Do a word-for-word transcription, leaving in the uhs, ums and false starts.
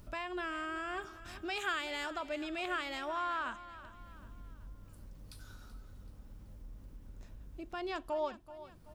แป้งนะไม่หายแล้วต่อไปนี้ไม่หายแล้วว่าพี่ปั้นอย่าโกรธ